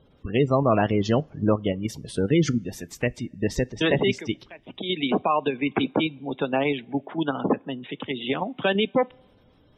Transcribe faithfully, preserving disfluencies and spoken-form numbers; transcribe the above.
Présent dans la région, l'organisme se réjouit de cette, stati- de cette Je statistique. Je sais que vous pratiquez les sports de V T T, de motoneige, beaucoup dans cette magnifique région. Prenez pas